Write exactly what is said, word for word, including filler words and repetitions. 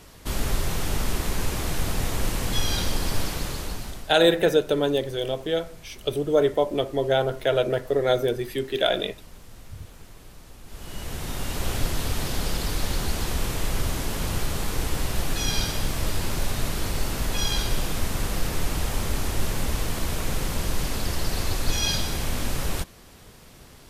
Elérkezett a menyegző napja, s az udvari papnak magának kellett megkoronázni az ifjú királynét.